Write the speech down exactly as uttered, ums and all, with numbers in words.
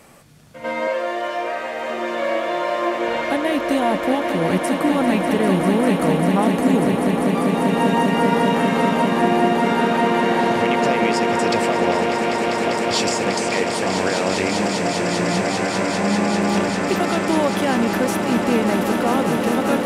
Anei te a pōpō e tuku ana i te reo rōreko ngā pūre. When you play music, it's a different world. It's just an escape from reality. I whakatoa ki ani Christy tēnei whakaatu, ki whakatoa